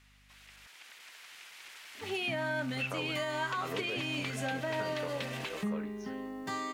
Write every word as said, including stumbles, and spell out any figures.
Hier mit dir auf dieser Welt.